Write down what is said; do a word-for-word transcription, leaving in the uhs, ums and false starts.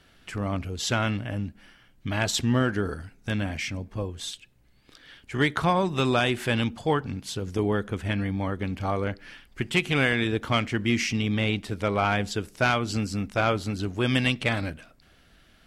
Toronto Sun, and Mass Murderer, The National Post. To recall the life and importance of the work of Henry Morgentaler, particularly the contribution he made to the lives of thousands and thousands of women in Canada,